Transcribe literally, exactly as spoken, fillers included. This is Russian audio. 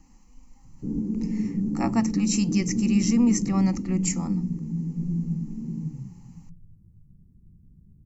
Как отключить детский режим, если он отключен?